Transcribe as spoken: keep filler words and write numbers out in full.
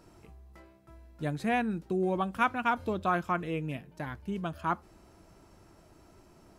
อย่างเช่นตัวบังคับนะครับตัวจอยคอนเองเนี่ยจากที่บังคับ